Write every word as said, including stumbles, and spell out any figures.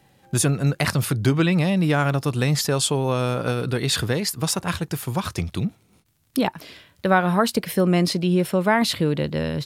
Dus een, een, echt een verdubbeling hè, in de jaren dat dat leenstelsel uh, uh, er is geweest. Was dat eigenlijk de verwachting toen? Ja, er waren hartstikke veel mensen die hiervoor waarschuwden. De